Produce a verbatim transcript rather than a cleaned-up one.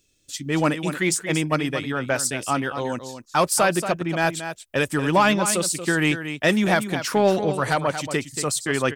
You may want to increase any money that you're investing on your own outside the company match. And if you're relying on Social Security and you have control over how much you take in Social Security, like